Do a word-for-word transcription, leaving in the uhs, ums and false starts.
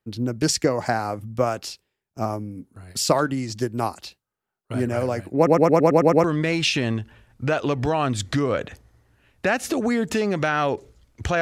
Nabisco have, but um, right. Sardes did not. Right, you know, right, like right. what, what, what, what, what, what information that LeBron's good. That's the weird thing about